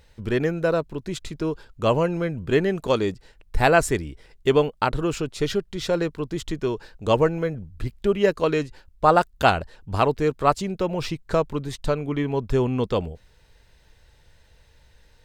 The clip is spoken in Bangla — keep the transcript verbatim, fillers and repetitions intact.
ব্রেনেন দ্বারা প্রতিষ্ঠিত গভর্নমেন্ট ব্রেনেন কলেজ, থ্যালাসেরি এবং আঠারোশো ছেষট্টি সালে প্রতিষ্ঠিত গভর্নমেন্ট ভিক্টোরিয়া কলেজ, পালাক্কাড়, ভারতের প্রাচীনতম শিক্ষা প্রতিষ্ঠানগুলির মধ্যে অন্যতম।